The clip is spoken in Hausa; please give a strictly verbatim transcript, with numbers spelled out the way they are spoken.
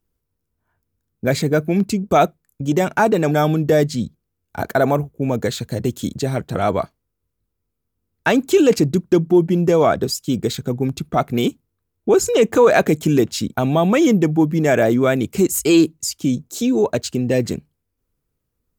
Gashaka-Gumti Park gidan adana namun daji a ƙaramar hukumar Gashaka da ke jihar Taraba. An killace duk dabbobin dawa da suke Gashaka-Gumti Park ne? Wasu ne kawai aka killace, amma manyan dabbobi na rayuwa ne kai tsaye suke kiwo a cikin dajin.